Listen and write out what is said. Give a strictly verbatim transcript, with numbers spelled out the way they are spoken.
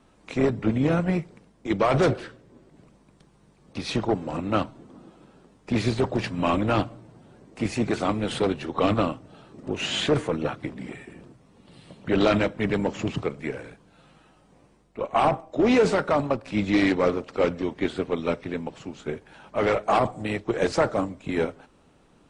कि दुनिया में इबादत, किसी को मानना, किसी से कुछ मांगना, किसी के सामने सर झुकाना, वो सिर्फ अल्लाह के लिए है। ये अल्लाह ने अपने लिए मखसूस कर दिया है। तो आप कोई ऐसा काम मत कीजिए इबादत का जो कि सिर्फ अल्लाह के लिए मखसूस है। अगर आपने कोई ऐसा काम किया